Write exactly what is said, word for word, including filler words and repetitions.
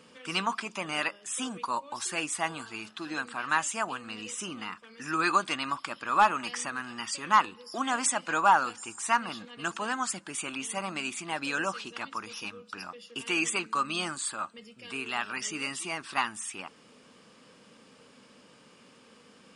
Tenemos que tener cinco o seis años de estudio en farmacia o en medicina. Luego tenemos que aprobar un examen nacional. Una vez aprobado este examen, nos podemos especializar en medicina biológica, por ejemplo. Este es el comienzo de la residencia en Francia.